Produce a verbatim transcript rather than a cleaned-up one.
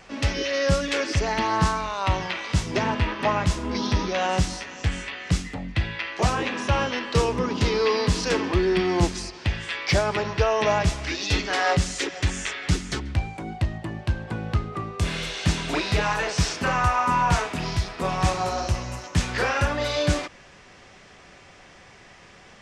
Feel yourself, that might be us. Flying silent over hills and roofs, come and go like peanuts. We are the star people coming.